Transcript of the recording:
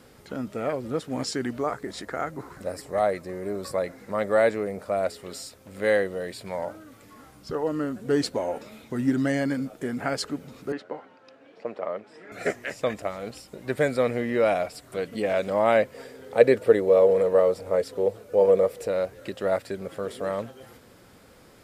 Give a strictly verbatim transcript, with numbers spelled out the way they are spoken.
ten thousand, that's one city block in Chicago. That's right, dude. It was like my graduating class was very, very small. So, I mean, baseball. Were you the man in, in high school baseball? Sometimes. Sometimes. It depends on who you ask. But, yeah, no, I I did pretty well whenever I was in high school, well enough to get drafted in the first round.